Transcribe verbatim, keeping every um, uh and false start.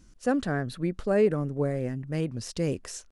Sometimes we played on the way and made mistakes.